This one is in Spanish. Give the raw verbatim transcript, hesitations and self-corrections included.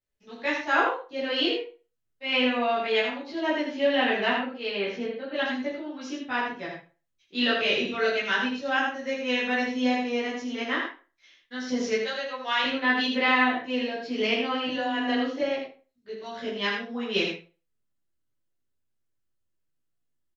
Nunca he estado, quiero ir, pero me llama mucho la atención, la verdad, porque siento que la gente es como muy simpática. Y lo que, y por lo que me has dicho antes de que parecía que era chilena, no sé, siento que como hay una vibra que los chilenos y los andaluces que congeniamos muy bien.